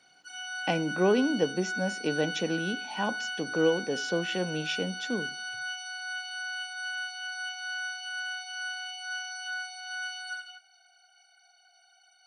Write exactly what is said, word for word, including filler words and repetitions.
And growing the business eventually helps to grow the social mission too.